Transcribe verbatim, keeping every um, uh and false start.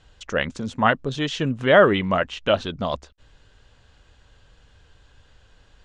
Strengthens my position very much, does it not?